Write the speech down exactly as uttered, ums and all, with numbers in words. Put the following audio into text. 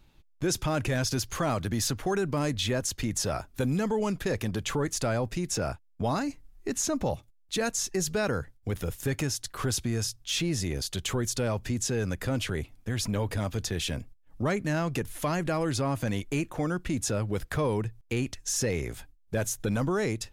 This podcast is proud to be supported by Jets Pizza, the number one pick in Detroit-style pizza. Why? It's simple. Jets is better. With the thickest, crispiest, cheesiest Detroit-style pizza in the country, there's no competition. Right now, get five dollars off any eight-corner pizza with code eight save. That's the number eight,